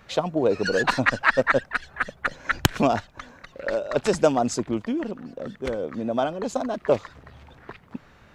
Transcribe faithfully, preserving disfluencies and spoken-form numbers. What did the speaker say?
shampoo hij gebruikt. Maar uh, het is de manse cultuur. Uh, Minamarang na sana toch.